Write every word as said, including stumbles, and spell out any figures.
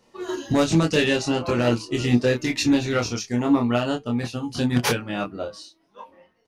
Molts materials naturals i sintètics més grossos que una membrana també són semiimpermeables.